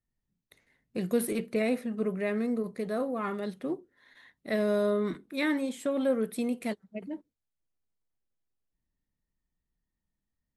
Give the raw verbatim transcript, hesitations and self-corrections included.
الجزء بتاعي في البروجرامينج وكده وعملته. أم، يعني الشغل روتيني كالعادة.